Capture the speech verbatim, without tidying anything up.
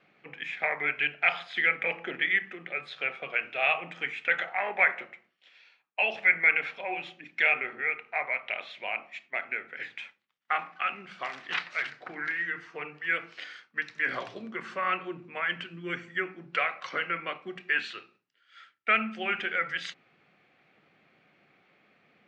Und ich habe in den achtzigern dort gelebt und als Referendar und Richter gearbeitet. Auch wenn meine Frau es nicht gerne hört, aber das war nicht meine Welt. Am Anfang ist ein Kollege von mir mit mir herumgefahren und meinte nur, hier und da könne man gut essen. Dann wollte er wissen,